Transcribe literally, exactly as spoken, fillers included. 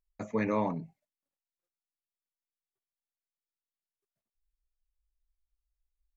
went on.